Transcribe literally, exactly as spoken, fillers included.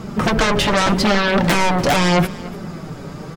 Click on Toronto and uh,